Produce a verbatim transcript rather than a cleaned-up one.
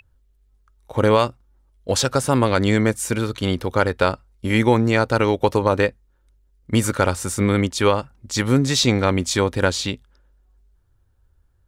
これはお釈迦様が入滅するときに説かれた遺言にあたるお言葉で、自ら進む道は自分自身が道を照らし、